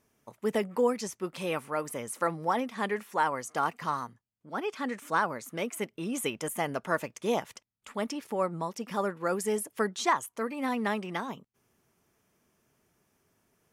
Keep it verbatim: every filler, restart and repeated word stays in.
with a gorgeous bouquet of roses from one eight hundred flowers dot com. one eight hundred flowers makes it easy to send the perfect gift. twenty-four multicolored roses for just thirty-nine ninety-nine.